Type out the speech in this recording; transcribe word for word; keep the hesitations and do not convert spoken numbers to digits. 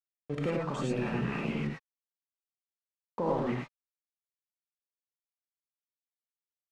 Tekosyöräinen. Kolme.